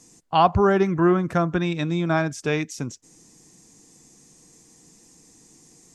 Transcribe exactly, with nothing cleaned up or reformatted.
operating brewing company in the United States since